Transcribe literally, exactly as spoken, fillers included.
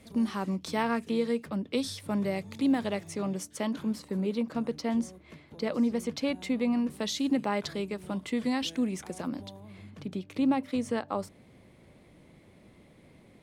haben Chiara Gehrig und ich von der Klimaredaktion des Zentrums für Medienkompetenz der Universität Tübingen verschiedene Beiträge von Tübinger Studis gesammelt, die die Klimakrise aus